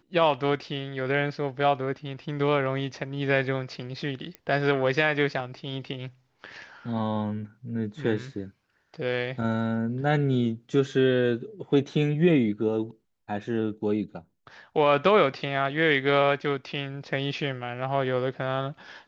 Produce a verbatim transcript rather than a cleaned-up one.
要多听，有的人说不要多听，听多了容易沉溺在这种情绪里。但是我现在就想听一听。嗯，那确实。嗯，对。嗯，那你就是会听粤语歌还是国语歌？我都有听啊，粤语歌就听陈奕迅嘛，然后有的可能